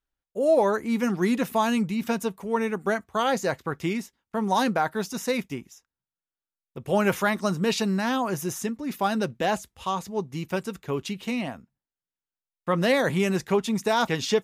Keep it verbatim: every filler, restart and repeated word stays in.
or even redefining defensive coordinator Brent Pry's expertise from linebackers to safeties. The point of Franklin's mission now is to simply find the best possible defensive coach he can. From there, he and his coaching staff can shift